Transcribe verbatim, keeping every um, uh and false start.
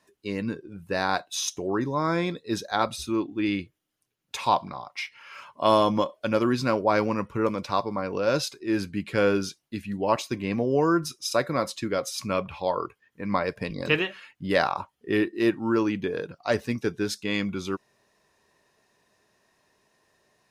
in that storyline is absolutely top notch. Um, another reason why I want to put it on the top of my list is because if you watch the Game Awards, Psychonauts two got snubbed hard, in my opinion. Did it? Yeah, it, it really did. I think that this game deserves